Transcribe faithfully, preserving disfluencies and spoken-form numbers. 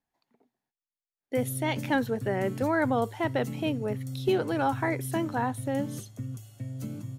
This set comes with an adorable Peppa Pig with cute little heart sunglasses.